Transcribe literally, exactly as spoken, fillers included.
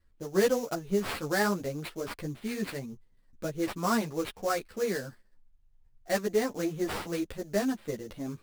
The riddle of his surroundings was confusing, but his mind was quite clear. Evidently his sleep had benefited him.